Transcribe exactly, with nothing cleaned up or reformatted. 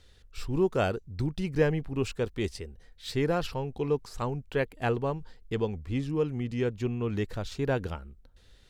সুরকার দুটি গ্র্যামি পুরস্কার পেয়েছেন, সেরা সংকলন সাউন্ডট্র্যাক অ্যালবাম এবং ভিজ্যুয়াল মিডিয়ার জন্য লেখা সেরা গান।